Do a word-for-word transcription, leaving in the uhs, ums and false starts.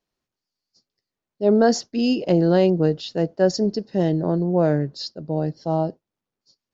There must be a language that doesn't depend on words, the boy thought.